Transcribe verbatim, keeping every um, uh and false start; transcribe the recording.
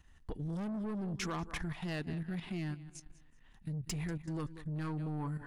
But one woman dropped her head in her hands and dared look no more.